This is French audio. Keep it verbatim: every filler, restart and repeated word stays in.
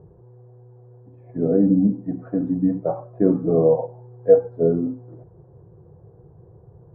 Il fut réuni et présidé par Theodor Herzl.